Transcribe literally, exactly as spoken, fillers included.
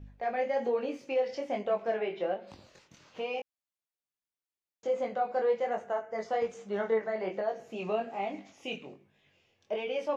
त्यामुळे त्या दोन्ही स्पिअर्सचे centre of curvature hey centre of curvature असतात. That's why it's denoted by letter C one and C to. Radius of